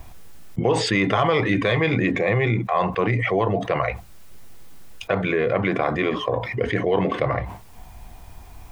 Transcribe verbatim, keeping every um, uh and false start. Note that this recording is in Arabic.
بص، يتعمل يتعمل يتعمل عن طريق حوار مجتمعي. قبل قبل تعديل القرار يبقى في حوار مجتمعي.